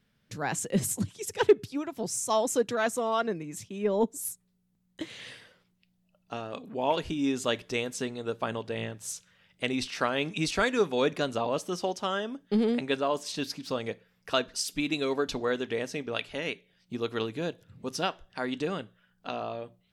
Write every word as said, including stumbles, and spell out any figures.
dresses. Like, he's got a beautiful salsa dress on and these heels. Uh, while he is like dancing in the final dance, and he's trying he's trying to avoid Gonzalez this whole time, mm-hmm. and Gonzalez just keeps like, like speeding over to where they're dancing and be like, hey, you look really good. What's up? How are you doing? Uh,